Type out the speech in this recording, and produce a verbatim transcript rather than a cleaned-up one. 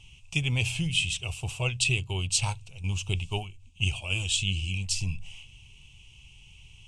Det der med fysisk at få folk til at gå i takt, at nu skal de gå i højre side hele tiden,